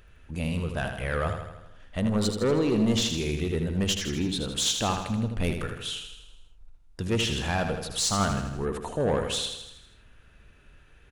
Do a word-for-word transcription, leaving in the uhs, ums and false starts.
game of that era, and was early initiated in the mysteries of stocking the papers. The vicious habits of Simon were, of course,